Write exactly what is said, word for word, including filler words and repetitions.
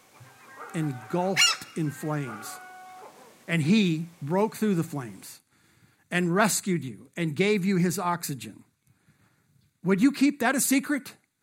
engulfed in flames. And he broke through the flames and rescued you and gave you his oxygen. Would you keep that a secret?